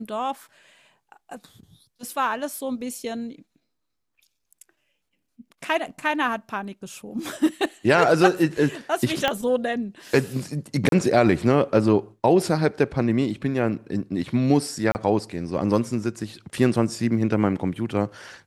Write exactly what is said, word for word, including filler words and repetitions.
Dorf. Das war alles so ein bisschen, keiner, keiner hat Panik geschoben. Ja, also äh, lass mich ich, das so nennen. Äh, ganz ehrlich, ne? Also außerhalb der Pandemie, ich bin ja, ich muss ja rausgehen. So, ansonsten sitze ich vierundzwanzig sieben hinter meinem Computer.